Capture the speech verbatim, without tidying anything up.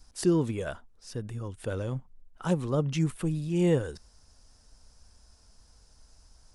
"Sylvia," said the old fellow, "I've loved you for years.